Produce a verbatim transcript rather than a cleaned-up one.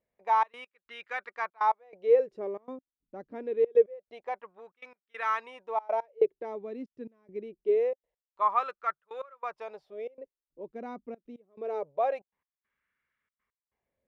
रेलगाड़ीक टिकट कटाबै गेल छलहुँ तखन रेलवे टिकट बुकिंग किरानी द्वारा एकटा वरिष्ठ नागरिककेँ कहल कठोर वचन सुनि ओकरा प्रति हमरा बड़